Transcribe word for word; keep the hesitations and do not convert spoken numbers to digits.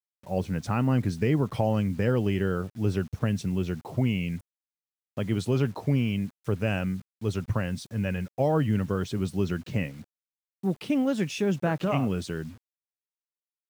alternate timeline, because they were calling their leader Lizard Prince and Lizard Queen. Like it was Lizard Queen for them, Lizard Prince, and then in our universe it was Lizard King. Well, King Lizard shows back King up. King Lizard.